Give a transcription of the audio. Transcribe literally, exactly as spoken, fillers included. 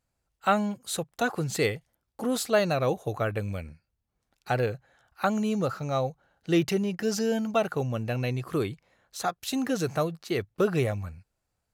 आं सप्ता खुनसे क्रुज लाइनाराव हगारदोंमोन आरो आंनि मोखांआव लैथोनि गोजोन बारखौ मोनदांनायनिख्रुइ साबसिन गोजोनथाव जेबो गैयामोन।